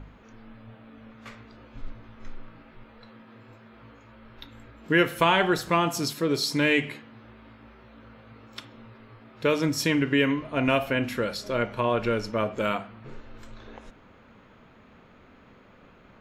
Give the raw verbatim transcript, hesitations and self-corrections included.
We have five responses for the snake. Doesn't seem to be enough interest. I apologize about that.